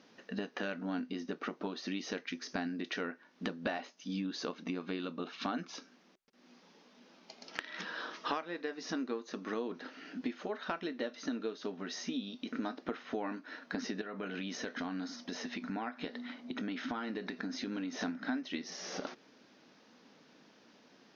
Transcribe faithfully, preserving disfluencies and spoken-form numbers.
The third one is the proposed research expenditure, the best use of the available funds. Harley Davidson goes abroad. Before Harley Davidson goes overseas, it must perform considerable research on a specific market. It may find that the consumer in some countries